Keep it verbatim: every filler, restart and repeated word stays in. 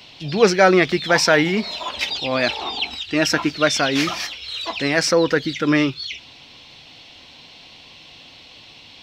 Duas galinhas aqui que vai sair. Olha, tem essa aqui que vai sair. Tem essa outra aqui que também